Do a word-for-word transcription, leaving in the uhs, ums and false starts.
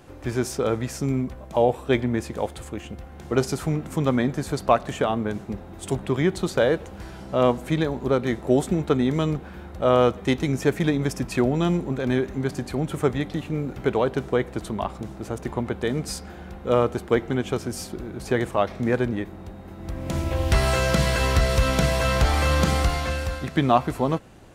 dieses Wissen auch regelmäßig aufzufrischen. Weil das das Fundament ist fürs praktische Anwenden. Strukturiert zur Seite, viele oder die großen Unternehmen tätigen sehr viele Investitionen und eine Investition zu verwirklichen bedeutet, Projekte zu machen. Das heißt, die Kompetenz des Projektmanagers ist sehr gefragt, mehr denn je. Ich bin nach wie vor noch